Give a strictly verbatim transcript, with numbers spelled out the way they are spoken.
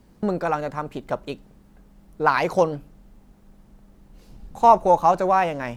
มึงกำลังจะทำผิดกับอีกหลายคนครอบครัวเขาจะว่ายังไง